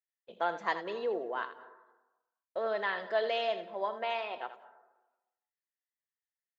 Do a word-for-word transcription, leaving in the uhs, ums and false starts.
ตอนฉันไม่อยู่อ่ะเออนางก็เล่นเพราะว่าแม่กับ